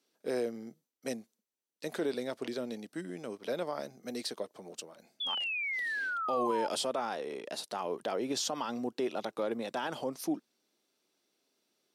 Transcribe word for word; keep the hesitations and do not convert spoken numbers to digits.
Øhm, men den kører lidt længere på literen end i byen og ude på landevejen, men ikke så godt på motorvejen. Nej. Og, øh, og så er der, øh, altså, der, er jo, der er jo ikke så mange modeller, der gør det mere. Der er en håndfuld